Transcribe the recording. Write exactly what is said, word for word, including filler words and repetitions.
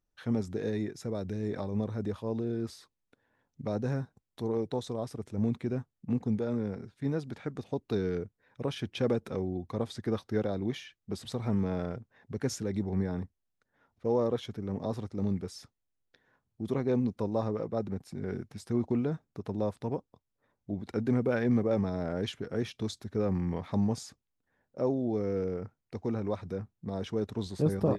خمس دقايق سبع دقايق على نار هادية خالص. بعدها تر- تعصر عصرة ليمون كده. ممكن بقى في ناس بتحب تحط رشة شبت أو كرفس كده اختياري على الوش، بس بصراحة ما بكسل أجيبهم يعني. فهو رشة الليمون، عصرة ليمون بس. وتروح جاي مطلعها بقى بعد ما تس- تستوي كلها، تطلعها في طبق. وبتقدمها بقى اما بقى مع عيش عيش توست كده محمص، او آه، تاكلها لوحدها مع شويه رز يا اسطى، صياديه.